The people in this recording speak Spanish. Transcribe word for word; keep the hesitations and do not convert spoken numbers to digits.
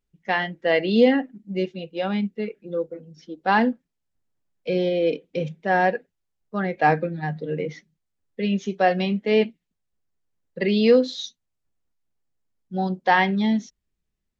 encantaría definitivamente lo principal, eh, estar conectada con la naturaleza, principalmente ríos, montañas